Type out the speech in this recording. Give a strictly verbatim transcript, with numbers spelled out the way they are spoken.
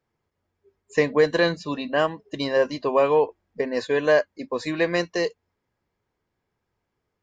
Se encuentra en Surinam, Trinidad y Tobago, Venezuela y, posiblemente,